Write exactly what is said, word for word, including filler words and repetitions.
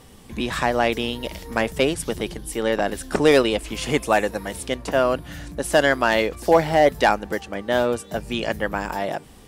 be highlighting my face with a concealer that is clearly a few shades lighter than my skin tone, the center of my forehead, down the bridge of my nose, a V under my eye up